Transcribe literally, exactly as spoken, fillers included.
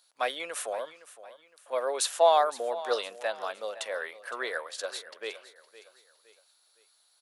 My uniform, however, was far more brilliant than my military career was destined to be.